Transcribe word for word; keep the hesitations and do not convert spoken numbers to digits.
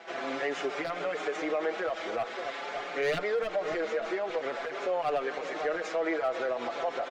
ensuciando excesivamente la ciudad. Eh, ha habido una concienciación con respecto a las deposiciones sólidas de las mascotas.